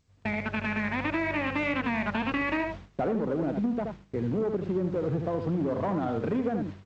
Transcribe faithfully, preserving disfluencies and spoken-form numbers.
Sabemos de una tinta que el nuevo presidente de los Estados Unidos, Ronald Reagan,